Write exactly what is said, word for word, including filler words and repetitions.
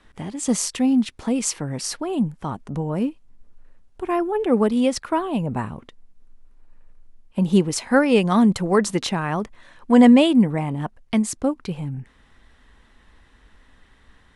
"That is a strange place for a swing," thought the boy. "But I wonder what he is crying about." And he was hurrying on towards the child when a maiden ran up and spoke to him.